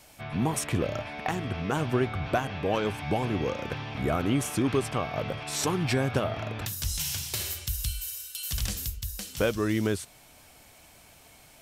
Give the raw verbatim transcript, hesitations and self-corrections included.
Muscular and maverick bad boy of Bollywood, यानी superstar Sanjay Dutt. फरवरी में